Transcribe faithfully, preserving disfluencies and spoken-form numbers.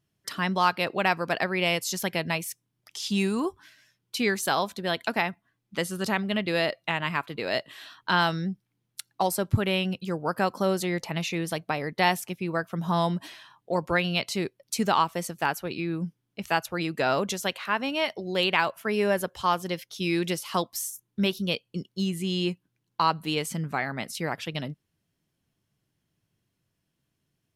time block it, whatever, but every day it's just like a nice cue to yourself to be like, okay, this is the time I'm going to do it and I have to do it. Um, also putting your workout clothes or your tennis shoes like by your desk if you work from home, or bringing it to to the office if that's what you if that's where you go. Just like having it laid out for you as a positive cue just helps making it an easy, obvious environment. So you're actually going to